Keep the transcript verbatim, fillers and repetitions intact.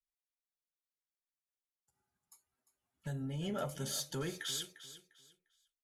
The name of the Stoics